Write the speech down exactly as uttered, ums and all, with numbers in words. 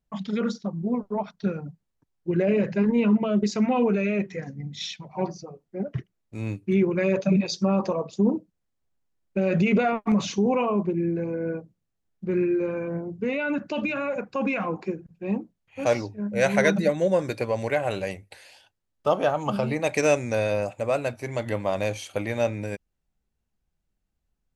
رحت غير اسطنبول، رحت ولاية تانية، هم بيسموها ولايات يعني مش محافظة كده. امم. في ولاية تانية اسمها طرابزون. آه، دي بقى مشهورة بال بال ب- يعني الطبيعة الطبيعة وكده، فاهم؟ بس حلو، هي يعني الحاجات دي هم. عموما بتبقى مريحة للعين. طب يا عم خلينا كده ن... احنا بقالنا كتير ما اتجمعناش، خلينا